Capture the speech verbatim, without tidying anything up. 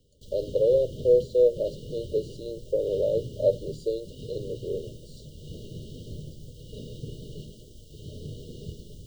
Andrea Corso has painted the scene from the life of the saint in the ruins.